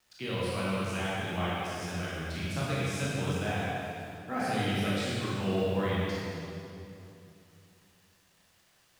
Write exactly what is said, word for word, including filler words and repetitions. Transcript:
skill so I know exactly why this is in my routine. Something as simple as that. So Right. he's like super goal oriented.